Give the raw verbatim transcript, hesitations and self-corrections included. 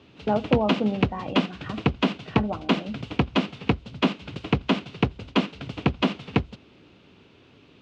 แล้วตัวคุณนินจาเองนะคะคาดหวังไหม